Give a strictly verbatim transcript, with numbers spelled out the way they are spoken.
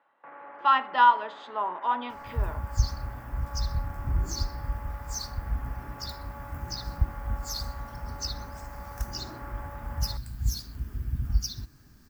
five dollars slaw, onion cure.